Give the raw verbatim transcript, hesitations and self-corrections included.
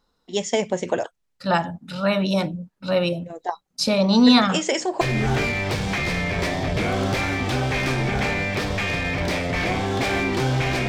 y ese después sin color. Claro, re bien, re bien. Pero está. Che, niña, Es, es un juego.